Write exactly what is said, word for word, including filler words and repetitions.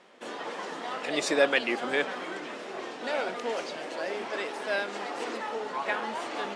Can you see their menu from here? No, unfortunately, but it's um, something called Gamston